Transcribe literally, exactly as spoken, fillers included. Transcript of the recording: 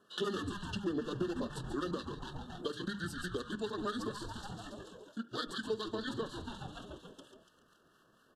Clement doing like a bureaucrat. Remember that he did this, he did that. It was like my instance. It went, it was like my instance.